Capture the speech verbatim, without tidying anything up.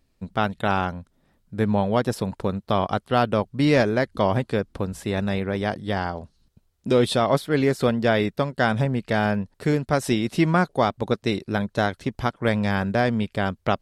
ปานกลางโดยมองว่าจะส่งผลต่ออัตราดอกเบี้ยและก่อให้เกิดผลเสียในระยะยาวโดยชาวออสเตรเลียส่วนใหญ่ต้องการให้มีการคืนภาษีที่มากกว่าปกติหลังจากที่พรรคแรงงานได้มีการปรับ